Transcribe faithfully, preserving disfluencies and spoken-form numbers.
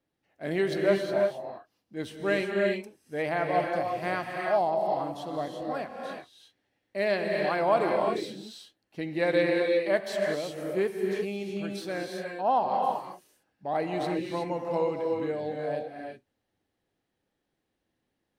And here's the best part. This spring, they have up to half off on select plants. And my audience can get an extra fifteen percent off by using promo code BILL at